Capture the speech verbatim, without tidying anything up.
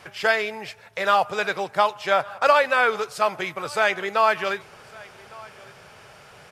change in our political culture. And I know that some people are saying to me, Nigel, it's